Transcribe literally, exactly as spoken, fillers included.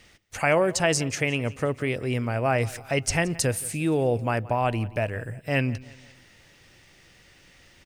prioritizing training appropriately in my life, I tend to fuel my body better. And